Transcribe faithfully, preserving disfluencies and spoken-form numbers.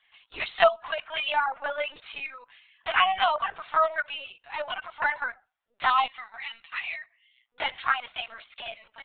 you so quickly are willing to, and I don't know, I want to prefer her be, I want to prefer her die for her empire than try to save her skin with